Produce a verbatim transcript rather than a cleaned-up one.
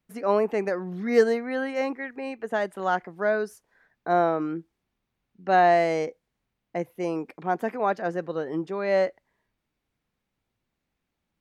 the only thing that really, really angered me, besides the lack of Rose. Um, but I think upon second watch, I was able to enjoy it.